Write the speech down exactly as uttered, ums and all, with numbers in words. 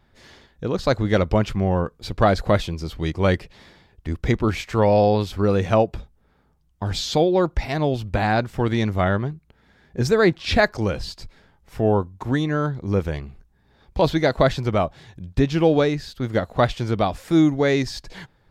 It looks like we got a bunch more surprise questions this week, like, do paper straws really help? Are solar panels bad for the environment? Is there a checklist for greener living? Plus, we got questions about digital waste. We've got questions about food waste.